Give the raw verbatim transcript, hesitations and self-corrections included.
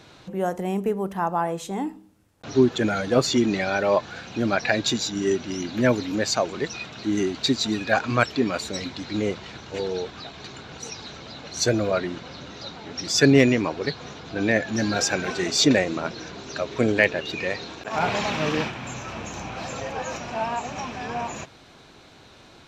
ပြီးတော့သတင်းပေးပို့ထားပါတယ်ရှင်အခုကျွန်တော်ရောက်စီနေကတော့မြန်မာထိုင်းချစ်ကြည်ရဲ့ဒီမြောက်ဝတီမဲ့ဆောက်ကိုလေဒီချစ်ကြည်တဲ့အမတ်တစ်မှာဆိုရင်ဒီကနေ့ဟိုဇန်နဝါရီဒီစနေနေ့မှာပေါ့လေနည်းနည်းမြန်မာစံတော်ချိန်ရှင်းနိုင်မှာဖွင့်လိုက်တာဖြစ်တယ်